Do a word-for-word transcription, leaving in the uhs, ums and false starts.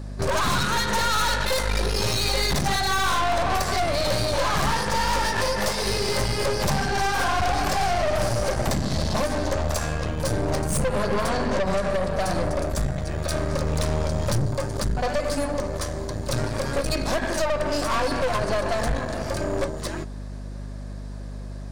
भगवान बहुत डरता है। पता क्यों? क्योंकि भक्त जब अपनी आई पे आ जाता है